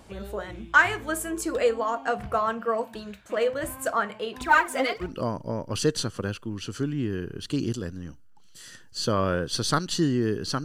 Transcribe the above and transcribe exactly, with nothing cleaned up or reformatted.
and Flynn. I have listened to a lot of Gone Girl themed playlists on eight tracks, and it... Og, og, og sætte sig, for der skulle selvfølgelig øh, ske et eller andet jo. Så, så samtidig... Samt